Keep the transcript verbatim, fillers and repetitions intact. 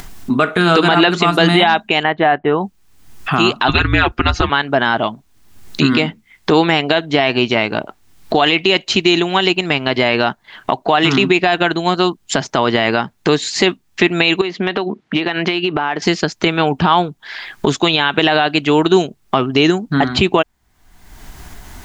But तो अगर मतलब आपके पास सिंपल से में। आप कहना चाहते हो कि हाँ। अगर मैं अपना सामान बना रहा हूँ, ठीक हम्म। है, तो वो महंगा जाएगा ही जाएगा। क्वालिटी अच्छी दे लूंगा लेकिन महंगा जाएगा, और क्वालिटी हम्म। बेकार कर दूंगा तो सस्ता हो जाएगा। तो इससे फिर मेरे को इसमें तो ये करना चाहिए कि बाहर से सस्ते में उठाऊं, उसको यहाँ पे लगा के जोड़ दूं और दे दूं हम्म। अच्छी क्वालिटी।